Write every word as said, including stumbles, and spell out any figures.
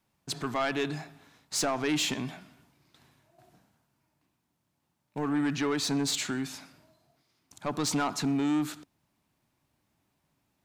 has provided salvation. Lord, we rejoice in this truth. Help us not to move